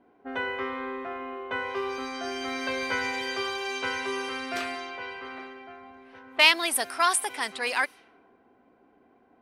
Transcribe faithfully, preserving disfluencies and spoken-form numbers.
Families across the country are